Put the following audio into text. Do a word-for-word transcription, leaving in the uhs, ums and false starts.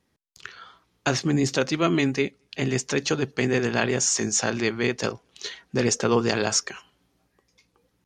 Administrativamente, el estrecho depende del área censal de Bethel, del estado de Alaska.